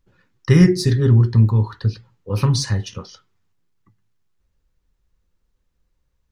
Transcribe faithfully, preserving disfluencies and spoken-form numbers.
Дээд зэргээр үр дүнгээ өгтөл улам сайжруул.